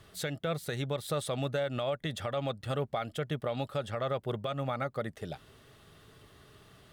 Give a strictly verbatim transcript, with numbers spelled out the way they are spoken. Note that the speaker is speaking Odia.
ସେଣ୍ଟର ସେହି ବର୍ଷ ସମୁଦାୟ ନଅଟି ଝଡ଼ ମଧ୍ୟରୁ ପାଞ୍ଚଟି ପ୍ରମୁଖ ଝଡ଼ର ପୂର୍ବାନୁମାନ କରିଥିଲା ।